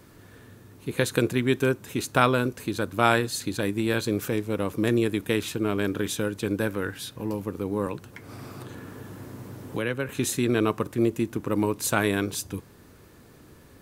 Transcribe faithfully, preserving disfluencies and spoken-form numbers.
He has contributed his talent, his advice, his ideas in favor of many educational and research endeavors all over the world. Wherever he's seen an opportunity to promote science, to